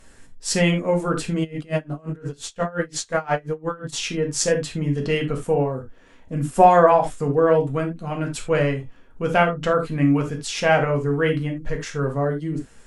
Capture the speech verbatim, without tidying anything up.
saying over to me again under the starry sky the words she had said to me the day before, and far off the world went on its way, without darkening with its shadow the radiant picture of our youth.